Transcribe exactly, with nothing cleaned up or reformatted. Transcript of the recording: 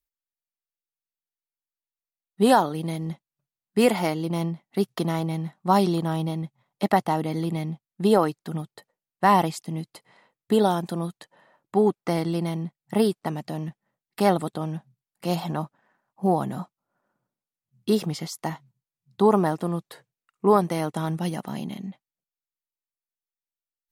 Viallinen, virheellinen, rikkinäinen, vaillinainen, epätäydellinen, vioittunut, vääristynyt, pilaantunut, puutteellinen, riittämätön, kelvoton, kehno, huono. Ihmisestä, turmeltunut, luonteeltaan vajavainen.